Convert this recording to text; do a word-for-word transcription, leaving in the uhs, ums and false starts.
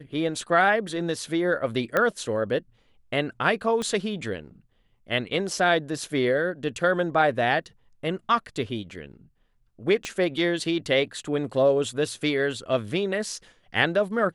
he inscribes in the sphere of the Earth's orbit an icosahedron, and inside the sphere, determined by that, an octahedron, which figures he takes to enclose the spheres of Venus and of Mercury.